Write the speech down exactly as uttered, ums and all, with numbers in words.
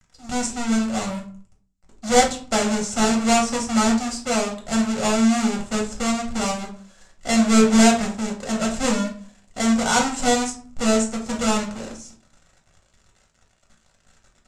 listening on. Yet by his side was his mighty sword, and we all knew it for strong plough, and were glad of it and of him, and the unfenced breast of the dauntless.